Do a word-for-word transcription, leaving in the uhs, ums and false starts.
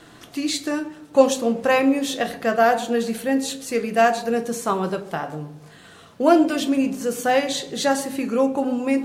Desportista, constam prémios arrecadados nas diferentes especialidades da natação adaptada. O ano de dois mil e dezasseis já se afigurou como um momento